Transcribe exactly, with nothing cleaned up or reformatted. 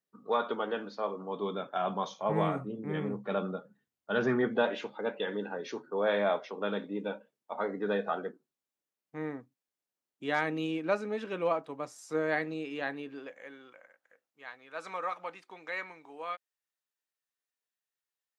وقته مليان بسبب الموضوع ده، قاعد مع صحابه إمم، قاعدين بيعملوا إمم. الكلام ده، فلازم يبدأ يشوف حاجات يعملها، يشوف هواية أو شغلانة جديدة أو حاجة جديدة يتعلمها. إمم. يعني لازم يشغِل وقته، بس يعني يعني ال ال يعني لازم الرغبة دي تكون جاية من جوّاه